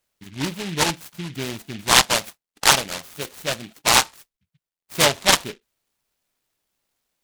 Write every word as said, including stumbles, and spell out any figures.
losing those two games can drop us, I don't know, six, seven spots. So fuck it.